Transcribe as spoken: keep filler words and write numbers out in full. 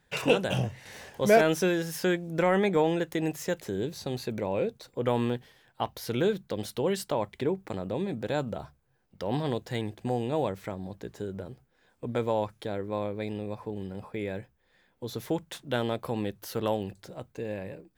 Och Men... sen så, så drar de igång lite initiativ som ser bra ut. Och de, absolut, de står i startgroparna. De är beredda. De har nog tänkt många år framåt i tiden. Och bevakar var, var innovationen sker. Och så fort den har kommit så långt att det